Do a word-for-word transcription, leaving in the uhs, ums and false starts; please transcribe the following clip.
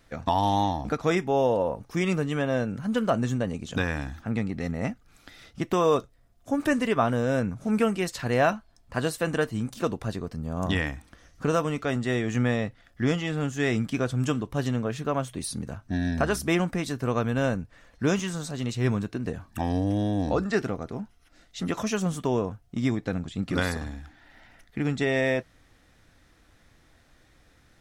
아. 그러니까 거의 뭐 구 이닝 던지면은 한 점도 안 내준다는 얘기죠. 네. 한 경기 내내. 이게 또 홈팬들이 많은 홈 경기에서 잘해야 다저스 팬들한테 인기가 높아지거든요. 예. 그러다 보니까 이제 요즘에 류현진 선수의 인기가 점점 높아지는 걸 실감할 수도 있습니다. 음. 다저스 메인 홈페이지에 들어가면은 류현진 선수 사진이 제일 먼저 뜬대요. 오. 언제 들어가도. 심지어 커쇼 선수도 이기고 있다는 거죠. 인기로서. 네. 그리고 이제